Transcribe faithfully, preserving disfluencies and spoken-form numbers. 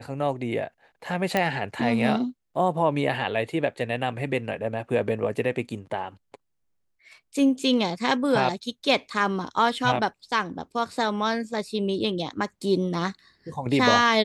ข้างนอกดีอ่ะถ้าไม่ใช่อาหารไทยเงี้ยอือหืออ้อพอมีอาหารอะไรที่แบบจะแนะนำให้เบนหน่อยได้ไหมเผื่อเบนว่าจะได้ไปกินตามจริงๆอ่ะถ้าเบื่อครับขี้เกียจทำอ่ะอ้อชอบแบบครับสั่งแบบพวกแซลมอนซาชิมิอย่างเงี้ยมากินนะคือของดิบใช่เหรอ